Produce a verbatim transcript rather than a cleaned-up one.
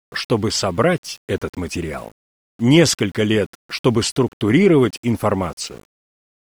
чтобы собрать этот материал, несколько лет, чтобы структурировать информацию,